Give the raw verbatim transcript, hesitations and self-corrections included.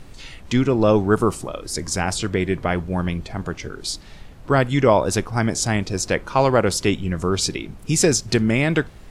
due to low river flows exacerbated by warming temperatures. Brad Udall is a climate scientist at Colorado State University. He says demand